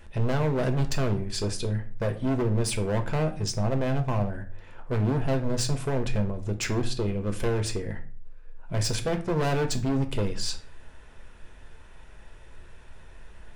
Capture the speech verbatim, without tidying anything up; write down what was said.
And now let me tell you, sister, that either Mister Walcott is not a man of honor, or you have misinformed him of the true state of affairs here. I suspect the latter to be the case.